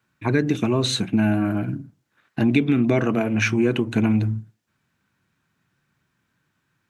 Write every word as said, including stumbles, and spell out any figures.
الحاجات دي خلاص احنا هنجيب من بره بقى المشويات والكلام ده.